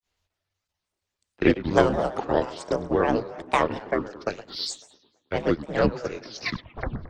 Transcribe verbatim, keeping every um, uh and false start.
It blown across the world without a birthplace, and with no place to